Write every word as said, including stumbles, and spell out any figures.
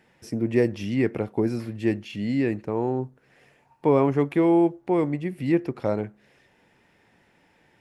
assim, do dia a dia, pra coisas do dia a dia. Então, pô, é um jogo que eu, pô, eu me divirto, cara.